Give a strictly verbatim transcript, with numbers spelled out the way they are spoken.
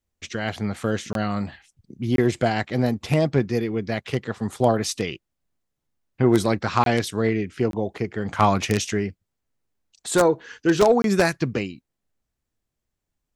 drafted in the first round years back. And then Tampa did it with that kicker from Florida State, who was like the highest rated field goal kicker in college history. So there's always that debate.